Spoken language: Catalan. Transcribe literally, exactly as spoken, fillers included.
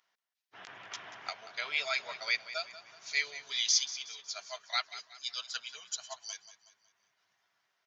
Aboqueu-hi l'aigua calenta, feu-ho bullir cinc minuts a foc ràpid i dotze minuts a foc lent.